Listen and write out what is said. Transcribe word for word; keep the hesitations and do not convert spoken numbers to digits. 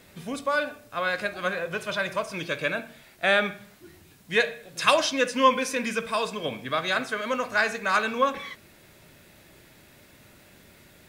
Fußball, aber er wird es wahrscheinlich trotzdem nicht erkennen. Ähm, wir tauschen jetzt nur ein bisschen diese Pausen rum. Die Varianz, wir haben immer noch drei Signale nur.